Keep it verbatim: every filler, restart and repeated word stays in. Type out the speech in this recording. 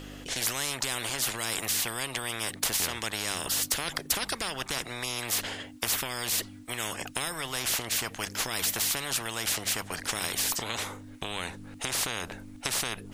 he's laying down his right and surrendering it to somebody else. Talk talk about what that means as far as, you know, our relationship with Christ, the sinner's relationship with Christ. Well, boy, he said, he said,